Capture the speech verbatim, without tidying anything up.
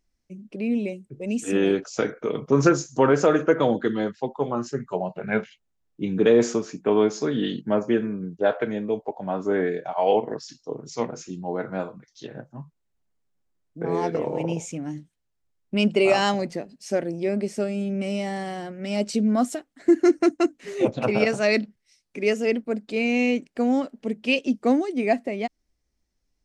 Increíble, Eh, buenísimo. exacto. Entonces, por eso ahorita como que me enfoco más en cómo tener ingresos y todo eso y más bien ya teniendo un poco más de ahorros y todo eso, ahora sí moverme a donde quiera, ¿no? No, pero Pero, buenísima. Me intrigaba ajá. mucho. Sorry, yo que soy media, media chismosa. Quería saber, quería saber por qué, cómo, por qué y cómo llegaste allá.